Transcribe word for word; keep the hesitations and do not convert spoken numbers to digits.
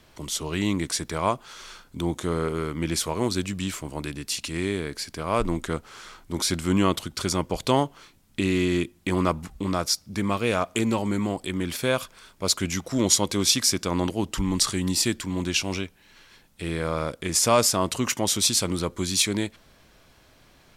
sponsoring, et cetera. Donc, euh, mais les soirées, on faisait du bif, on vendait des tickets, et cetera. Donc, euh, donc c'est devenu un truc très important. Et, et on, a, on a démarré à énormément aimer le faire parce que du coup, on sentait aussi que c'était un endroit où tout le monde se réunissait, tout le monde échangeait. Et, euh, et ça, c'est un truc, je pense aussi, ça nous a positionnés.